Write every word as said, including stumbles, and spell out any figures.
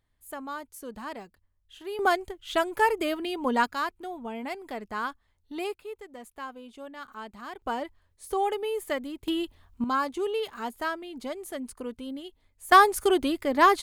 સમાજ સુધારક શ્રીમંત શંકરદેવની મુલાકાતનું વર્ણન કરતા લેખિત દસ્તાવેજોના આધાર પર સોળમી સદીથી માજુલી આસામી જનસંસ્કૃતિની સાંસ્કૃતિક રાજ